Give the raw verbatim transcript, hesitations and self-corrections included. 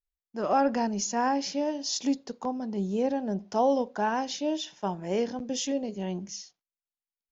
De organisaasje slút de kommende jierren in tal lokaasjes fanwegen besunigerings.